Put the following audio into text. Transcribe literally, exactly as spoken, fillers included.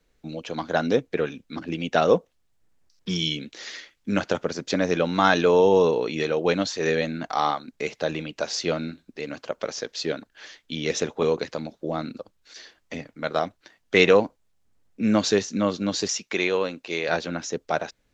mucho más grande, pero más limitado. Y nuestras percepciones de lo malo y de lo bueno se deben a esta limitación de nuestra percepción. Y es el juego que estamos jugando, eh, ¿verdad? Pero no sé, no, no sé si creo en que haya una separación